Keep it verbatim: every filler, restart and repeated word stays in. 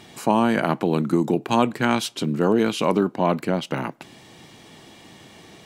Spotify, Apple and Google Podcasts, and various other podcast apps.